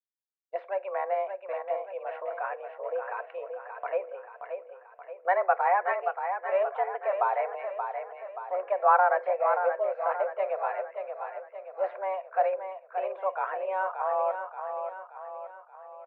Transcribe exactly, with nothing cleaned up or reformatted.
جس میں کہ میں نے کی مشہور کہانی سوری کاکی پڑھی تھی. میں نے بتایا تھا بتایا پریم چند کے بارے میں بارے میں ان کے دوارا رچے گئے بالکل ساہتیہ کے بارے میں جس میں قریب تین سو کہانیاں اور